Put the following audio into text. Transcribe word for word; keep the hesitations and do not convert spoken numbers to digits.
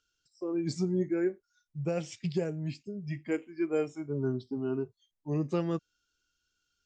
Sonra yüzümü yıkayıp derse gelmiştim. Dikkatlice dersi dinlemiştim yani. Unutamadım.